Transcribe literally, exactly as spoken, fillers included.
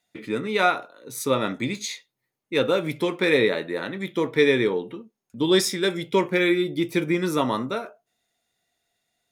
planı ya Slaven Bilic ya da Vitor Pereira'ydı yani. Vitor Pereira oldu. Dolayısıyla Vitor Pereira'yı getirdiğiniz zaman da